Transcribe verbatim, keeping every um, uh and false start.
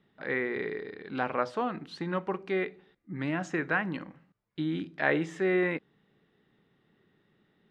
eh, la razón, sino porque me hace daño. Y ahí se